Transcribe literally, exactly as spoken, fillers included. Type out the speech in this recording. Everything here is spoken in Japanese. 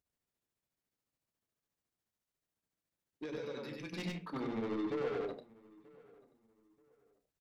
いや、だからディプティックの